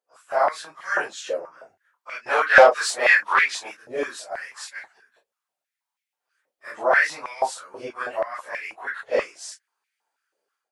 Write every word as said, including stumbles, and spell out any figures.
A thousand pardons, gentlemen, but no doubt this man brings me the news I expected. And rising also, he went off at a quick pace.